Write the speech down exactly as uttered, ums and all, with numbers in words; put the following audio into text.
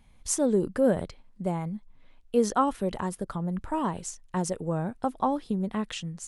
Absolute good, then, is offered as the common prize, as it were, of all human actions.